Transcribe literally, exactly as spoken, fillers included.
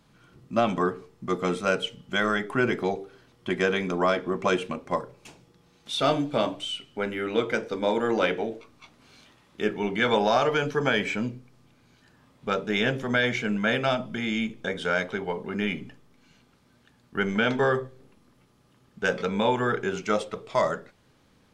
number, because that's very critical to getting the right replacement part. Some pumps, when you look at the motor label, it will give a lot of information, but the information may not be exactly what we need. Remember that the motor is just a part.